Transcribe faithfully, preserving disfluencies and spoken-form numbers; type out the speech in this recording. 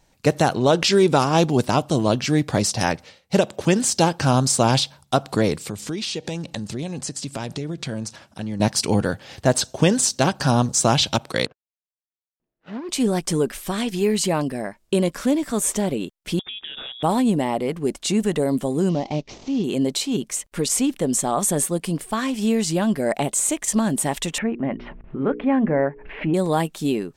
Get that luxury vibe without the luxury price tag. Hit up quince.com slash upgrade for free shipping and three sixty-five day returns on your next order. That's quince.com slash upgrade. How would you like to look five years younger? In a clinical study, people volume added with Juvederm Voluma X C in the cheeks perceived themselves as looking five years younger at six months after treatment. Look younger, feel like you.